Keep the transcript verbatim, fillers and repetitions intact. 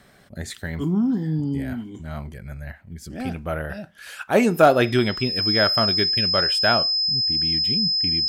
ice cream. Ooh. Yeah, now I'm getting in there. Need some yeah, peanut butter. Yeah. I even thought like doing a peanut. If we got found a good peanut butter stout, P B Eugene, P B